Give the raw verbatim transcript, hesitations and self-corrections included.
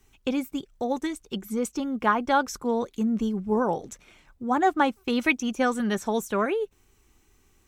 It is the oldest existing guide dog school in the world. One of my favorite details in this whole story